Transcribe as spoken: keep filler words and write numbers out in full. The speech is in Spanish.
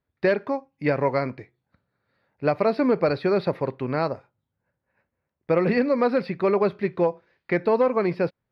terco y arrogante. La frase me pareció desafortunada. Pero leyendo más, el psicólogo explicó que toda organización